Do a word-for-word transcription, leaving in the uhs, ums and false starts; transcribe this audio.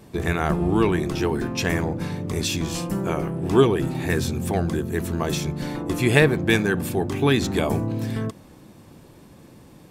And I really enjoy her channel, and she's uh, really has informative information. If you haven't been there before, please go.